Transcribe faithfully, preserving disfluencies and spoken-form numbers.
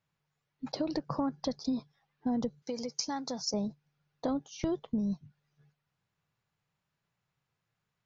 He told the court that he heard Billy Clunter say, "Don't shoot me".